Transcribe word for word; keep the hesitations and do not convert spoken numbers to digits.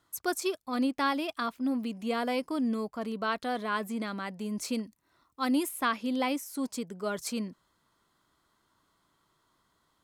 त्यसपछि अनिताले आफ्नो विद्यालयको नोकरीबाट राजीनामा दिन्छिन् अनि साहिललाई सूचित गर्छिन्।